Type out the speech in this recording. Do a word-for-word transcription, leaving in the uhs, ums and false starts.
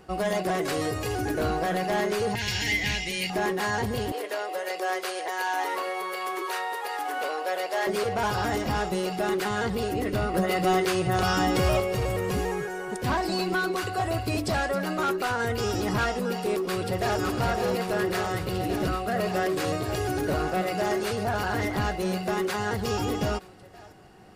डोंगर गली डोंगर गली हाय अभी का नहीं डोंगर गली हाय डोंगर गली भाई अभी का नहीं डोंगर गली हाय थाली में मुटकर रोटी चारों में पानी हारू के पूछ डालो अभी का नहीं डोंगर गली डोंगर गली हाय अभी का नहीं।